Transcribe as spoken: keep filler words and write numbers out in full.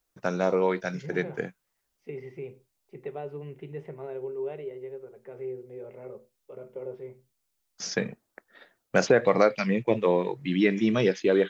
tan largo y tan diferente. Sí, sí, sí. Si te vas un fin de semana a algún lugar y ya llegas a la casa y es medio raro. Ahora peor así. Sí. Me hace acordar también cuando vivía en Lima y hacía viajes